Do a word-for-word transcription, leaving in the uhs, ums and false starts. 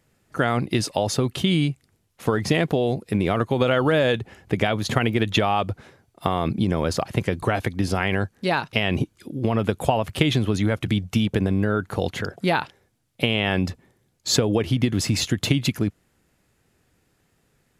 Background is also key. For example, in the article that I read, the guy was trying to get a job, um, you know, as I think a graphic designer. Yeah. And he, one of the qualifications was you have to be deep in the nerd culture. Yeah. And so what he did was he strategically